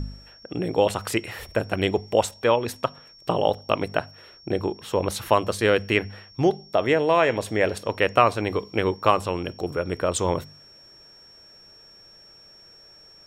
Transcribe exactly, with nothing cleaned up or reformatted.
niin kuin osaksi tätä niin kuin postteollista taloutta, mitä niin kuin Suomessa fantasioitiin. Mutta vielä laajemmassa mielessä, okei, tämä on se niin kuin, niin kuin kansallinen kuvio, mikä on Suomessa